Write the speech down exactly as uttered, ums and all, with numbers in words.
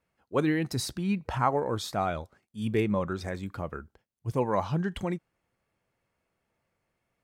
Whether you're into speed, power, or style, eBay Motors has you covered. With over one hundred twenty